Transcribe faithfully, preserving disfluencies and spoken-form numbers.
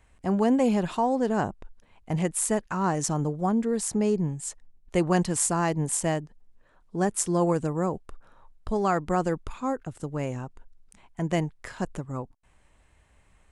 And when they had hauled it up, and had set eyes on the wondrous maidens, they went aside and said, "Let's lower the rope, pull our brother part of the way up, and then cut the rope."